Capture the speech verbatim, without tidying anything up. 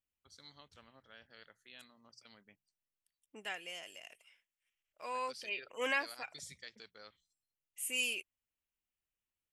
Pasemos a otra mejor, la de geografía no, no estoy muy bien. Dale, dale, dale. Ok, Entonces yo, una te vas a fa- física y estoy peor. sí,